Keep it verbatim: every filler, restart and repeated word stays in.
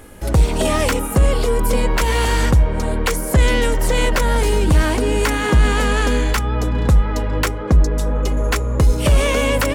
Я и целю тебя, и целю тебя, и я, и я.